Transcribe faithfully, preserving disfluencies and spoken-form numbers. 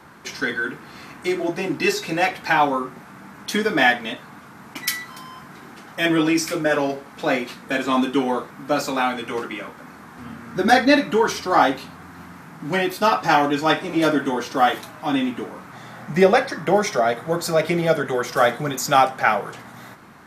is triggered, it will then disconnect power to the magnet and release the metal plate that is on the door, thus allowing the door to be open. The magnetic door strike, when it's not powered, is like any other door strike on any door. The electric door strike works like any other door strike when it's not powered.